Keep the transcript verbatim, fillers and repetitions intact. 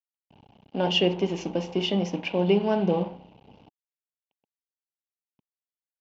Not sure if this is superstition, is a trolling one though.